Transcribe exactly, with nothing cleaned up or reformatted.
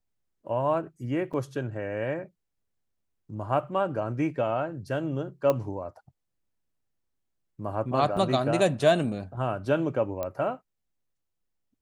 और ये क्वेश्चन है, महात्मा गांधी का जन्म कब हुआ था? महात्मा, महात्मा गांधी, गांधी का, का जन्म हाँ जन्म कब हुआ था?